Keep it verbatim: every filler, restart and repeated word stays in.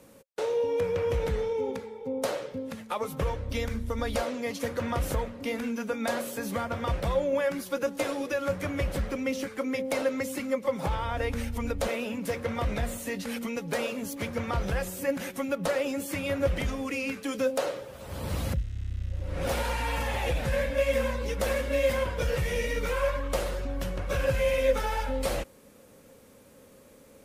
I was broken from a young age, taking my soak into the masses, writing my poems for the few that look at me, took to me, shook at me, feeling me, singing from heartache, from the pain, taking my message from the veins, speaking my lesson from the brain, seeing the beauty through the... Hey, you made me up, you made me a believer, believer.